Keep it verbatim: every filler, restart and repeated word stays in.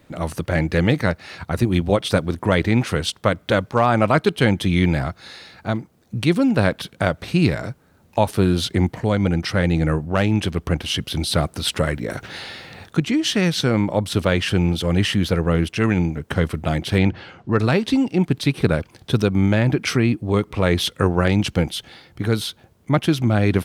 of the pandemic. I, I think we watched that with great interest. But uh, Brian, I'd like to turn to you now. Um, given that uh, P.E.A. offers employment and training in a range of apprenticeships in South Australia, could you share some observations on issues that arose during COVID nineteen, relating in particular to the mandatory workplace arrangements? Because much is made of